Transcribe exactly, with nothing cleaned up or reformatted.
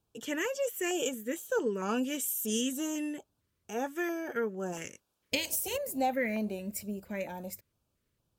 can I just say, is this the longest season ever or what? It seems never ending, to be quite honest.